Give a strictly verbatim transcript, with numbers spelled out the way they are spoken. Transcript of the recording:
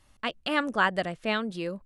I am glad that I found you.